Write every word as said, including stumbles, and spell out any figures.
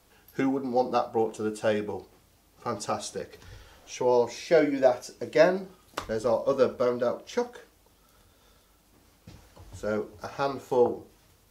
Who wouldn't want that brought to the table? Fantastic. So I'll show you that again. There's our other boned out chuck. So a handful